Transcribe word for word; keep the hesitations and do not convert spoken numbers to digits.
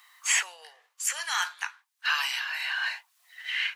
そう、そういうのあった。はいはいはい。